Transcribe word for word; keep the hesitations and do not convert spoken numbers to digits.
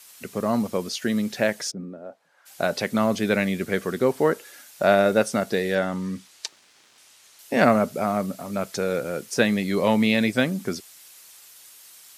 to put on with all the streaming techs and uh, uh, technology that I need to pay for to go for it. Uh, that's not a, um, you know, I'm not, um, I'm not uh, saying that you owe me anything, because